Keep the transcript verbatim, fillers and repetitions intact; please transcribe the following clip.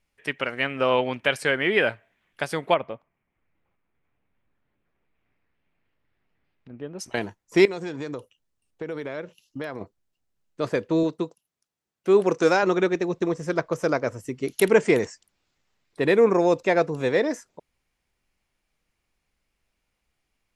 Estoy perdiendo un tercio de mi vida, casi un cuarto. ¿Me entiendes? Bueno, sí, no, sí, te entiendo. Pero mira, a ver, veamos. No sé, tú, tú, tú por tu edad no creo que te guste mucho hacer las cosas en la casa, así que, ¿qué prefieres? ¿Tener un robot que haga tus deberes